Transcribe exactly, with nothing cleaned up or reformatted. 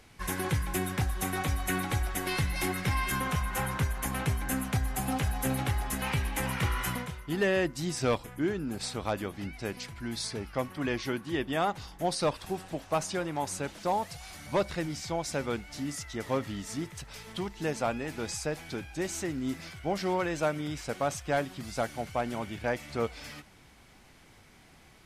Il est dix heures une sur Radio Vintage Plus et comme tous les jeudis, eh bien, on se retrouve pour Passionnément soixante-dix, votre émission soixante-dix qui revisite toutes les années de cette décennie. Bonjour les amis, c'est Pascal qui vous accompagne en direct